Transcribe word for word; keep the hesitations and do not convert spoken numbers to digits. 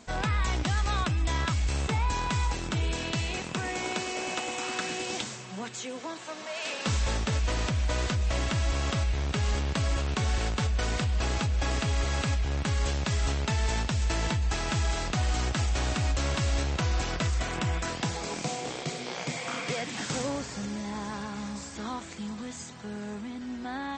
What you want from me? Get closer now, softly whisper in my